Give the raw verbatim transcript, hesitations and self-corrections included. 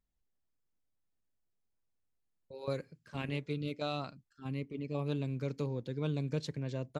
और खाने पीने का खाने पीने का वहाँ पे लंगर तो होता है कि मैं लंगर छकना चाहता